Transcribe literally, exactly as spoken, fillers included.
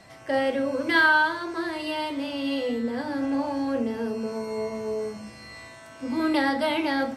करुणामयने Namo Namo गुणगण